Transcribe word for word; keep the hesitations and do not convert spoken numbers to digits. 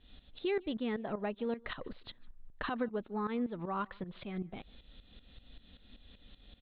Here began the irregular coast, covered with lines of rocks and sandbanks.